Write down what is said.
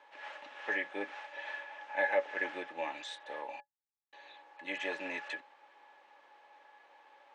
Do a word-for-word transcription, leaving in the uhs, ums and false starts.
pretty good. I have pretty good ones, so you just need to